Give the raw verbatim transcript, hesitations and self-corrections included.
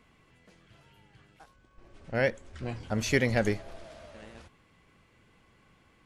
Alright, I'm shooting heavy.